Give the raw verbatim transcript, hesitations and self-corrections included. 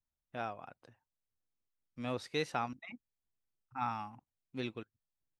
क्या बात है। मैं उसके सामने। हाँ, बिल्कुल।